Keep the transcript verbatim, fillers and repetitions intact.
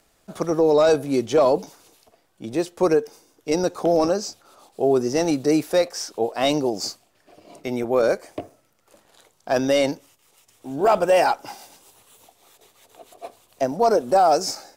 Put it all over your job. You just put it in the corners or where there's any defects or angles in your work, and then rub it out. And what it does